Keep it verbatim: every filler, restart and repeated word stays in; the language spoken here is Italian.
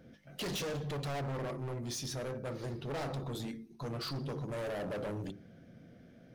che certo Tabor non vi si sarebbe avventurato così, conosciuto com'era da don Vito.